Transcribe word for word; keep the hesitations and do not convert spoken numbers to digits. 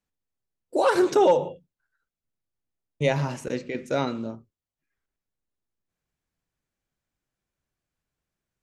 Quanto? Ya, stai scherzando?